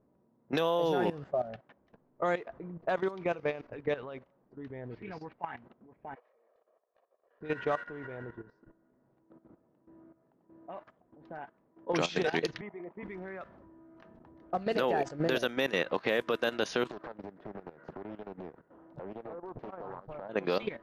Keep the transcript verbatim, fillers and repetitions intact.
No. It's not even fire. All right, everyone get a band, get like three bandages. You know, we're fine. We're fine. Yeah, drop three bandages. Oh, what's that? Oh drop shit! It. It's beeping. It's beeping. Hurry up. A minute, no, guys. A minute. There's a minute, okay, but then the circle comes in two minutes. What are you gonna do? Are you gonna take a long try and go?